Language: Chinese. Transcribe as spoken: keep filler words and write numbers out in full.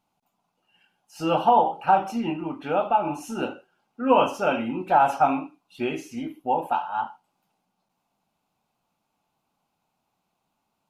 此后他进入哲蚌寺若瑟林扎仓学习佛法。